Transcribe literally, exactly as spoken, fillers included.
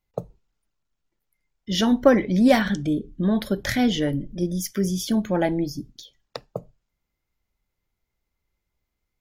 Jean-Paul Liardet montre très jeune des dispositions pour la musique.